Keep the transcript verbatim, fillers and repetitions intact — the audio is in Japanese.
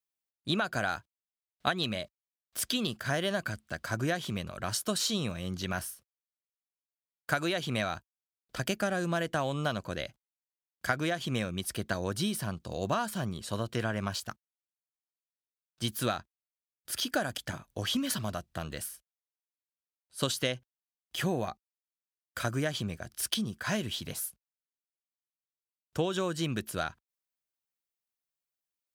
今からアニメ月に帰れなかったかぐや姫のラストシーンを演じます。かぐや姫は竹から生まれた女の子で、かぐや姫を見つけたおじいさんとおばあさんに育てられました。実は月から来たお姫様だったんです。そして今日はかぐや姫が月に帰る日です。登場人物は